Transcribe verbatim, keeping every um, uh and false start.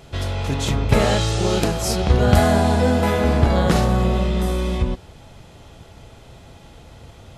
But you get what it's about.